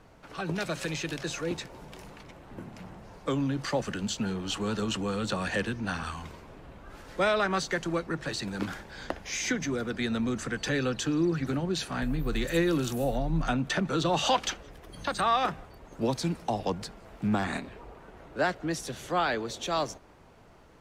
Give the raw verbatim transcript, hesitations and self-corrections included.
I'll never finish it at this rate. Only Providence knows where those words are headed now. Well, I must get to work replacing them. Should you ever be in the mood for a tale or two, you can always find me where the ale is warm and tempers are hot. Ta-ta! What an odd man. That Mister Fry was Charles